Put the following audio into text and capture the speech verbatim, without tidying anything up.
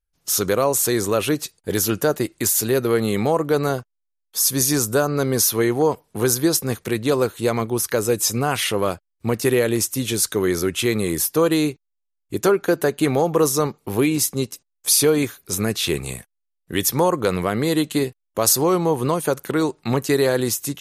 собирался изложить результаты исследований Моргана в связи с данными своего, в известных пределах, я могу сказать, нашего материалистического изучения истории и только таким образом выяснить все их значение. Ведь Морган в Америке по-своему вновь открыл материалистический